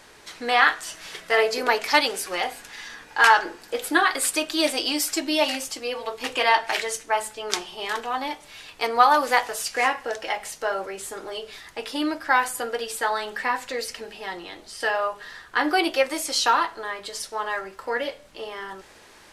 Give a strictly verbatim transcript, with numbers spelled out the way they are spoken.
mat that I do my cuttings with. Um, it's not as sticky as it used to be. I used to be able to pick it up by just resting my hand on it. And while I was at the Scrapbook Expo recently, I came across somebody selling Crafter's Companion. So I'm going to give this a shot, and I just want to record it and